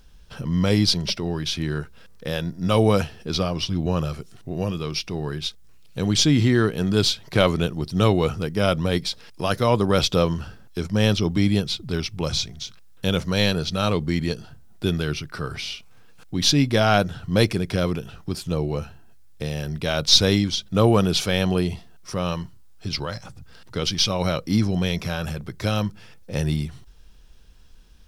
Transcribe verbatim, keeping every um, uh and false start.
amazing stories here. And Noah is obviously one of it, one of those stories. And we see here in this covenant with Noah that God makes, like all the rest of them, if man's obedience, there's blessings. And if man is not obedient, then there's a curse. We see God making a covenant with Noah, and God saves Noah and his family from his wrath because he saw how evil mankind had become, and he